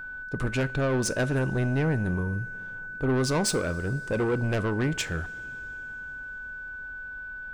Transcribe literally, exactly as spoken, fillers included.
The projectile was evidently nearing the moon, but it was also evident that it would never reach her.